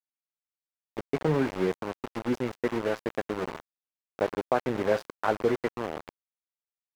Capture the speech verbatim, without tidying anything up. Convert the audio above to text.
Le tecnologie sono suddivise in sei diverse categorie, raggruppate in diversi alberi tecnologici.